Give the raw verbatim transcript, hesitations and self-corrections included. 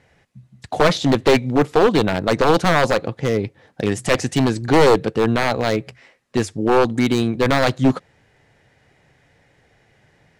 questioned if they would fold or not. Like the whole time I was like, okay, like this Texas team is good, but they're not like this world beating. They're not like UConn.